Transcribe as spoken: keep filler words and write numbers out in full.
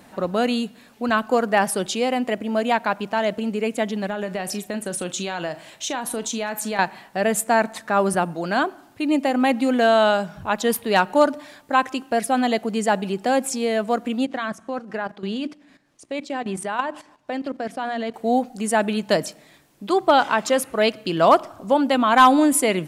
aprobării un acord de asociere între Primăria Capitalei prin Direcția Generală de Asistență Socială și Asociația Restart Cauza Bună. Prin intermediul uh, acestui acord, practic, persoanele cu dizabilități vor primi transport gratuit, specializat pentru persoanele cu dizabilități. După acest proiect pilot, vom demara un serviciu